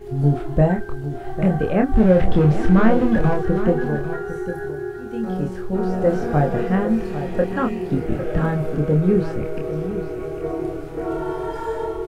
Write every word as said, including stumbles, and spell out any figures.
moved back, and the emperor came smiling out of the door, leading his hostess by the hand, but not keeping time to the music.